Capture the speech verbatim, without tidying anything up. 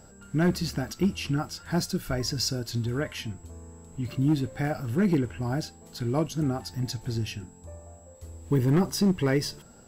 Notice that each nut has to face a certain direction. You can use a pair of regular pliers to lodge the nut into position. With the nuts in place,